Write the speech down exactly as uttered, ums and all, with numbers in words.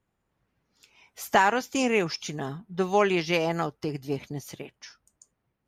Starost in revščina, dovolj je že ena od teh dveh nesreč.